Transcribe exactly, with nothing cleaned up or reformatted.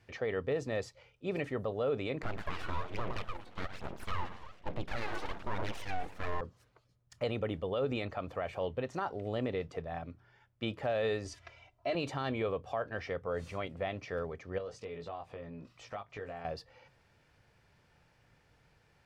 trade or business, even if you're below the income for anybody below the income threshold, but it's not limited to them, because anytime you have a partnership or a joint venture, which real estate is often structured as,